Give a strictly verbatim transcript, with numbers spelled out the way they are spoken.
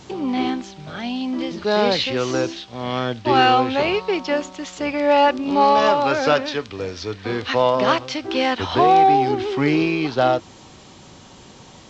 Nan's mind is Gosh, vicious. Your lips are delicious. Well, maybe just a cigarette more. Never such a blizzard before. I've got to get but home. Baby, you'd freeze out